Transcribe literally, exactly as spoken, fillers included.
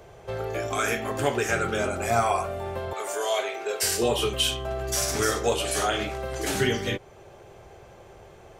I, I probably had about an hour of riding that wasn't where it wasn't raining. It was pretty